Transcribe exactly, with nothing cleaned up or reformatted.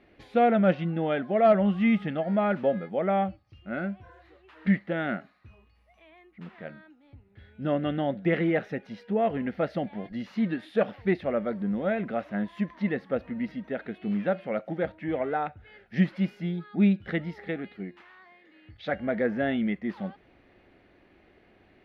Ça, la magie de Noël. Voilà, allons-y, c'est normal. Bon, ben voilà. Hein? Putain. Je me calme. Non, non, non, derrière cette histoire, une façon pour D C de surfer sur la vague de Noël grâce à un subtil espace publicitaire customisable sur la couverture, là, juste ici. Oui, très discret le truc. Chaque magasin y mettait son